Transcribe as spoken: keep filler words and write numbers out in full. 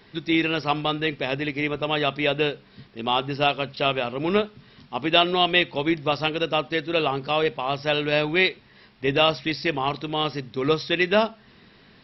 තීරණ සම්බන්ධයෙන් පැහැදිලි කිරීම තමයි අපි අද මේ මාධ්‍ය සාකච්ඡාවේ අරමුණ. අපි දන්නවා මේ කොවිඩ් වසංගත තත්ත්වය තුළ ලංකාවේ පාසල් වැහුවේ දෙදාස් විස්සේ මාර්තු මාසේ දොළොස් වෙනිදා